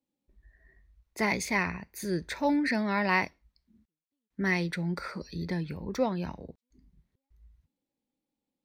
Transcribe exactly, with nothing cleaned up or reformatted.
在下自冲绳而来，卖一种可疑的油状药物。